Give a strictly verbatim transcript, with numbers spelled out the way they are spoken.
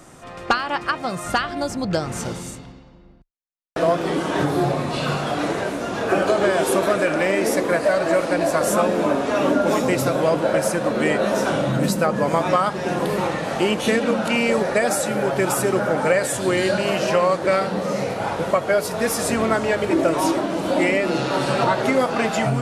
para avançar nas mudanças. Meu nome é, sou Vanderlei, secretário de organização do Comitê Estadual do P C do B do Estado do Amapá, e entendo que o décimo terceiro Congresso ele joga um papel decisivo na minha militância, porque aqui eu aprendi muito.